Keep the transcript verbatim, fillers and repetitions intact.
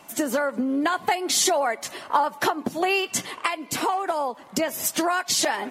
deserve nothing short of complete and total destruction.